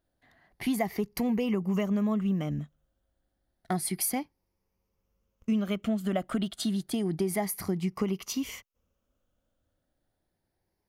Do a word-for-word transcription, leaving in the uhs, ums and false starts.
puis a fait tomber le gouvernement lui-même. Un succès ? Une réponse de la collectivité au désastre du collectif ?